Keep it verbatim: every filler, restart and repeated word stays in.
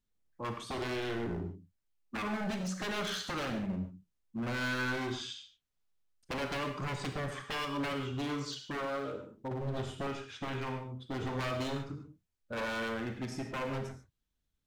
acaba por ser, não, não digo se calhar estranho, mas ela acaba por não ser confortável às vezes para algumas pessoas que estejam, que estejam lá dentro uh, e principalmente